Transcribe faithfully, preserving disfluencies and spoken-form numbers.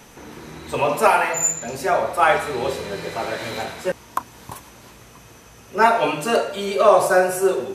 怎么炸呢？等一下我炸一只螺旋的给大家看看。那我们这一二三四五